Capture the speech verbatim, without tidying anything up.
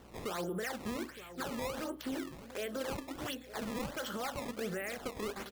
no Brasil, mas mostram que é, durante as diversas rodas de conversa,